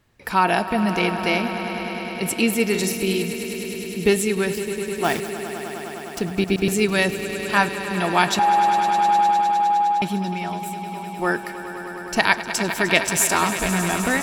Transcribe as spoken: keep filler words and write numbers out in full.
caught up in the day-to-day. It's easy to just be busy with life, to be busy with, have you know, watching, making the meals, work, to act, to forget to stop and remember.